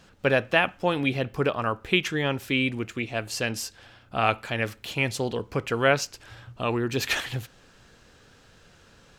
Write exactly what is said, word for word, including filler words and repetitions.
But at that point, we had put it on our Patreon feed, which we have since uh, kind of canceled or put to rest. Uh, we were just kind of